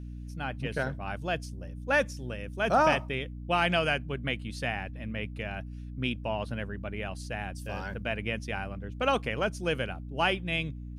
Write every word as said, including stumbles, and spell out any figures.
Let's not just okay. survive. Let's live. Let's live. Let's oh. bet the. Well, I know that would make you sad and make uh, Meatballs and everybody else sad to, to bet against the Islanders. But okay, let's live it up. Lightning,